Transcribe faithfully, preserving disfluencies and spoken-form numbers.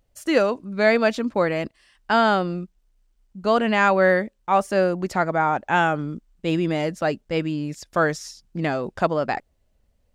still very much important. Um, golden hour. Also, we talk about um baby meds, like baby's first, you know, couple of